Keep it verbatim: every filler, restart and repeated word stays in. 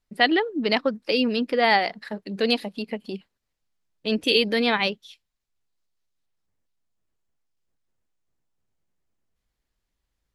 نسلم بناخد اي يومين كده خف... الدنيا خفيفة فيها. انتي ايه الدنيا معاكي؟